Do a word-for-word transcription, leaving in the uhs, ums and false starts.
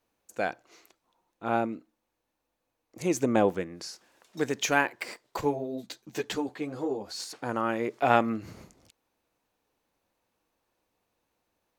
that. Um, here's the Melvins with a track called The Talking Horse, and I um